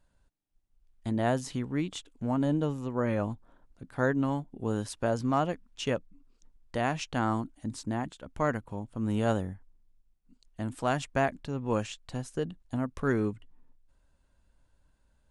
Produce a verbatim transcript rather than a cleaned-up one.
And as he reached one end of the rail, the cardinal, with a spasmodic chip, dashed down and snatched a particle from the other, and flashed back to the bush, tested and approved.